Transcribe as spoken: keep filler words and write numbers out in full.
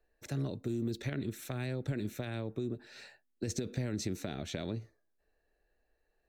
We've done a lot of boomers, parenting fail, parenting fail, boomer. Let's do a parenting fail, shall we?